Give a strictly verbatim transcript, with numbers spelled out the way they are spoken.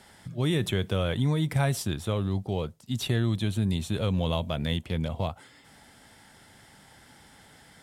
我也觉得，因为一开始的时候，如果一切入就是你是恶魔老板那一篇的话，